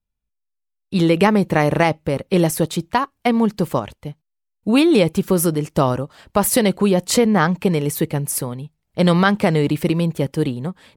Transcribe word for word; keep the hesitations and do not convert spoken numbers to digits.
Il legame tra il rapper e la sua città è molto forte. Willy è tifoso del Toro, passione cui accenna anche nelle sue canzoni, e non mancano i riferimenti a Torino